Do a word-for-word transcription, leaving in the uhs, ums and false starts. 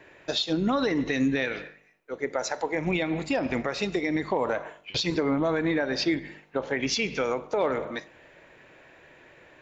no de entender lo que pasa, porque es muy angustiante. Un paciente que mejora, yo siento que me va a venir a decir, lo felicito, doctor, me